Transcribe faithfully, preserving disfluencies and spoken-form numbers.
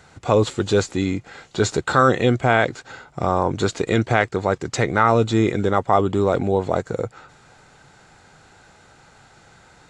post for just the just the current impact, um, just the impact of like the technology, and then I'll probably do like more of like a